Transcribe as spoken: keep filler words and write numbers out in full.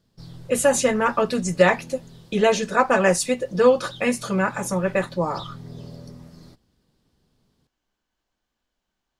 Essentiellement autodidacte, il ajoutera par la suite d'autres instruments à son répertoire.